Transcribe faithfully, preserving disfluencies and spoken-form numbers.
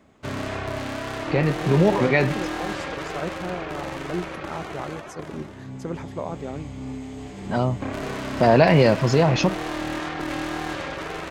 كانت دموع بجد. ساعتها عمال قاعد يعيط، ساب ساب الحفله وقعد يعيط. اه فلا هي فظيعه، هي شاطره.